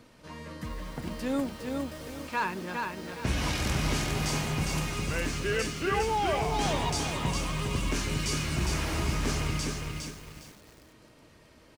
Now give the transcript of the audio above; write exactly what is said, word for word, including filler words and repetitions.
Do, do, kinda, kinda. Make him pure!